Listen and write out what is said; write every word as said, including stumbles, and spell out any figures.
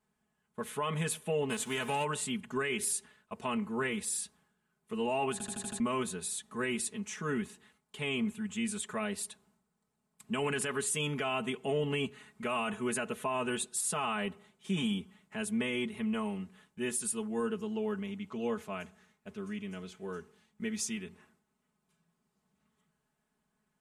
For from his fullness we have all received grace upon grace. For the law was Moses, grace and truth came through Jesus Christ. No one has ever seen God, the only God who is at the Father's side. He has made him known. This is the word of the Lord. May he be glorified at the reading of his word. You may be seated.